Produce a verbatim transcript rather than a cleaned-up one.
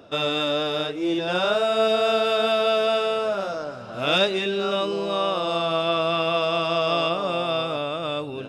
إله إلا الله